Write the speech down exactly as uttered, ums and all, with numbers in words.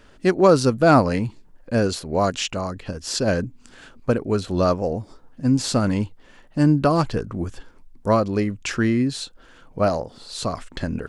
It was a valley, as the watchdog had said, but it was level and sunny and dotted with broad-leaved trees, well, soft, tender